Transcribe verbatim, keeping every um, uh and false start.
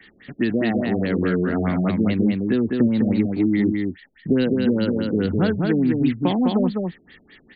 after that, whatever, um, again, they still saying, like, if you're, the, the, the husband, he falls off